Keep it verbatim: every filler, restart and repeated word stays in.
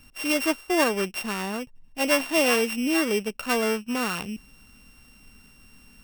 She is a forward child, and her hair is nearly the color of mine.